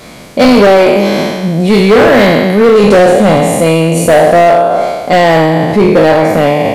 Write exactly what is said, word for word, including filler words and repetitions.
Anyway, your urine really does kind of stain stuff up and poop and everything.